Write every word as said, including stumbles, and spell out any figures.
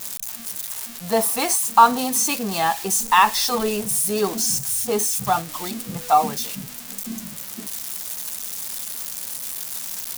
The fist on the insignia is actually Zeus' fist from Greek mythology.